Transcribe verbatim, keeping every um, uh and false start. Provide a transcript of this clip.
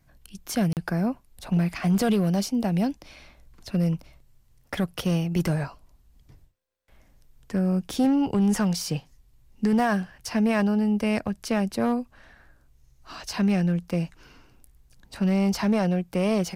있지 않을까요? 정말 간절히 원하신다면 저는 그렇게 믿어요. 또 김운성씨, 누나 잠이 안 오는데 어찌하죠? 잠이 안 올 때, 저는 잠이 안 올 때